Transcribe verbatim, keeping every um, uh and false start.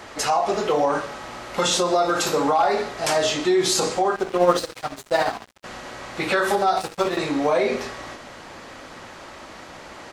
top of the door, push the lever to the right, and as you do, support the door as it comes down. Be careful not to put any weight